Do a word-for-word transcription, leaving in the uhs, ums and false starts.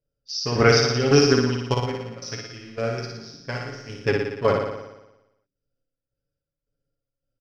Sobresalió desde muy joven en las actividades musicales e intelectuales.